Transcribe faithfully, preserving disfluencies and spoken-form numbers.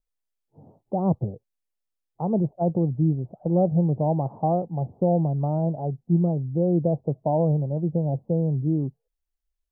Stop it. I'm a disciple of Jesus. I love him with all my heart, my soul, my mind. I do my very best to follow him in everything I say and do.